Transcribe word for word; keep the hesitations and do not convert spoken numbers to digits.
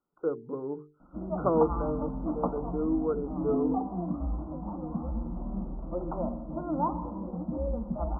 to boo. Cold nasty in the do what it do. What is that?